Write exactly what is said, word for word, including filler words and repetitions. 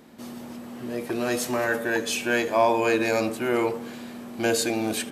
Make a nice mark right straight all the way down through, missing the screw.